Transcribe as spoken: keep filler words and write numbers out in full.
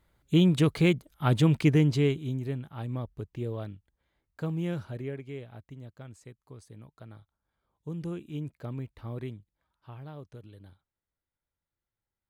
ᱤᱧ ᱡᱚᱠᱷᱮᱡ ᱟᱸᱡᱚᱢ ᱠᱤᱫᱟᱹᱧ ᱡᱮ ᱤᱧᱨᱮᱱ ᱟᱭᱢᱟ ᱯᱟᱹᱛᱭᱟᱹᱣᱟᱱ ᱠᱟᱹᱢᱤᱭᱟᱹ ᱦᱟᱹᱨᱭᱟᱹᱲᱜᱮ ᱟᱹᱛᱤᱧ ᱟᱠᱟᱱ ᱥᱮᱫ ᱠᱚ ᱥᱮᱱᱚᱜ ᱠᱟᱱᱟ ᱩᱱᱫᱚ ᱤᱧ ᱠᱟᱹᱢᱤ ᱴᱷᱟᱶ ᱨᱮᱧ ᱦᱟᱦᱟᱲᱟ ᱩᱛᱟᱹᱨ ᱞᱮᱱᱟ ᱾